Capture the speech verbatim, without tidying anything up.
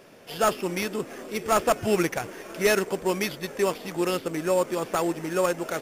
assumido em praça pública, que era o compromisso de ter uma segurança melhor, ter uma saúde melhor, uma educação